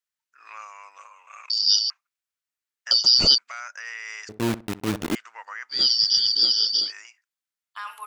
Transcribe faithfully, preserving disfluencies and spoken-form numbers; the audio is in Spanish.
No, no, no. Eh, ¿Y tu papá qué pedí? ¿Pedí? Hamburguesa.